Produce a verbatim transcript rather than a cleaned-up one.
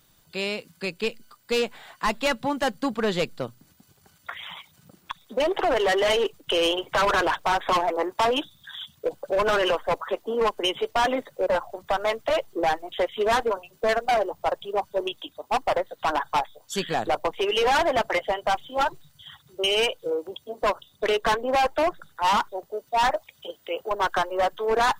¿Qué, qué, qué, qué, ¿A qué apunta tu proyecto? Dentro de la ley que instaura las PASO en el país, uno de los objetivos principales era justamente la necesidad de una interna de los partidos políticos, ¿no? Para eso están las PASO. Sí, claro. La posibilidad de la presentación de eh, distintos precandidatos a ocupar este, una candidatura